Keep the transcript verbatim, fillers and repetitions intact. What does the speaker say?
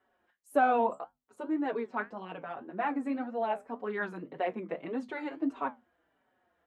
So something that we've talked a lot about in the magazine over the last couple of years, and I think the industry has been talking